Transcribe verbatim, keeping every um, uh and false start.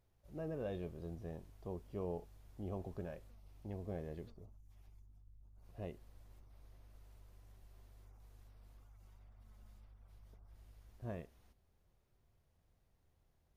なんなら大丈夫、全然。東京、日本国内、日本国内で大丈夫ですよ。はい。はい。